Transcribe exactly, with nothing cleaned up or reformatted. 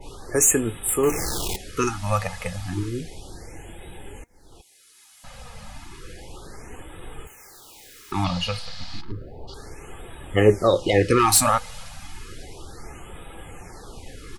تحس ان الصوت طلع بوجع كده، فاهمني؟ اه شفت يعني اه يعني بتعمل على السرعة.